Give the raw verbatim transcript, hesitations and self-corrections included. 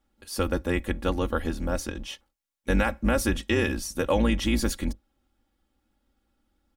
so that they could deliver his message. And that message is that only Jesus can